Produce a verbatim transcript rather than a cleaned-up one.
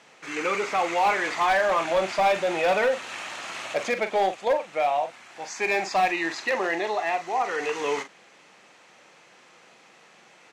Do you notice how water is higher on one side than the other? A typical float valve will sit inside of your skimmer and it'll add water and it'll over